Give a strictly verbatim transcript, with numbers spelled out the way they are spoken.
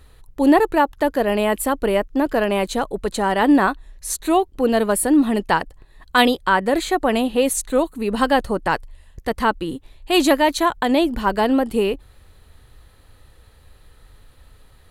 पुनर्प्राप्त करण्याचा प्रयत्न करण्याच्या उपचारांना स्ट्रोक पुनर्वसन म्हणतात आणि आदर्शपणे हे स्ट्रोक विभागात होतात, तथापि हे जगाच्या अनेक भागांमध्ये